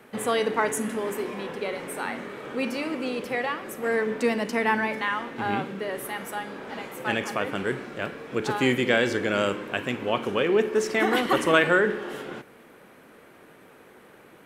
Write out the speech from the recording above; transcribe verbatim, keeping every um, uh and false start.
and sell you the parts and tools that you need to get inside. We do the teardowns. We're doing the teardown right now mm-hmm. of the Samsung N X five hundred. N X five hundred, yeah. Which a few uh, of you guys are gonna, I think, walk away with this camera. That's what I heard.